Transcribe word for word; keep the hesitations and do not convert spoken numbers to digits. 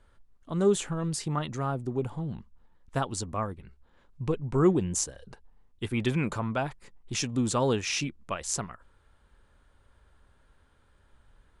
On those terms, he might drive the wood home. That was a bargain. But Bruin said, if he didn't come back, he should lose all his sheep by summer.